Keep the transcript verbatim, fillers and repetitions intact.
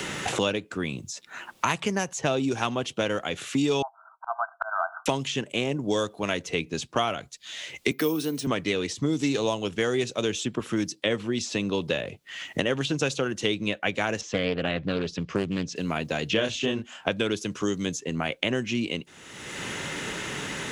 Athletic Greens. I cannot tell you how much better I feel, how much better I function and work when I take this product. It goes into my daily smoothie along with various other superfoods every single day. And ever since I started taking it, I got to say that I have noticed improvements in my digestion. I've noticed improvements in my energy and